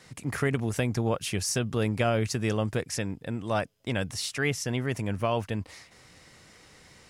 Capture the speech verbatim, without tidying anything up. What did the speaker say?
incredible thing to watch your sibling go to the Olympics and, and like, you know, the stress and everything involved. And